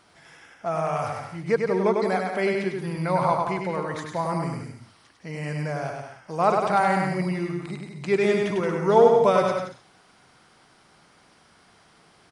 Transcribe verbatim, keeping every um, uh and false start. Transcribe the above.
uh, you get to looking at faces and you know how people are responding. And uh, a lot of times when you g- get into a robust